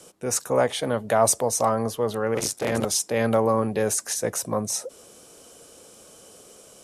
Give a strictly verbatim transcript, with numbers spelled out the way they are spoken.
This collection of gospel songs was released as a stand-alone disc six months later.